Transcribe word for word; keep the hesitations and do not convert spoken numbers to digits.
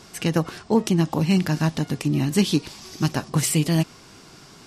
ですけど、大きなこう変化があった時にはぜひまたご出演いただき